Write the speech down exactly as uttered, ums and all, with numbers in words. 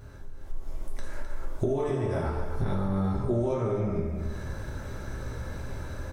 오월입니다. 아, 오월은